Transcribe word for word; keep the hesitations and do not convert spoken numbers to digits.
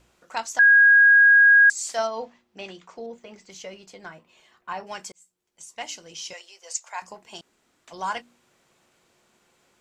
Craft stuff. So many cool things to show you tonight. I want to especially show you this crackle paint. A lot of